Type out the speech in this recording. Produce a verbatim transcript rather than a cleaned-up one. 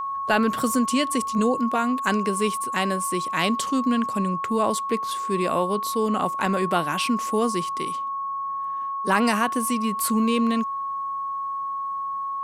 Damit präsentiert sich die Notenbank angesichts eines sich eintrübenden Konjunkturausblicks für die Eurozone auf einmal überraschend vorsichtig. Lange hatte sie die zunehmenden